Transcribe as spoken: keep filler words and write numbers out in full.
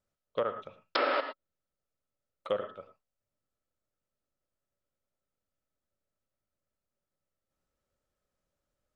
Correcto, correcto.